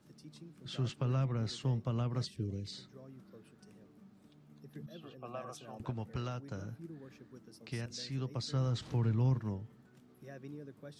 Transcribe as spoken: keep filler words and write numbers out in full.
Sus palabras son palabras puras. Sus palabras son como plata que han sido pasadas por el horno.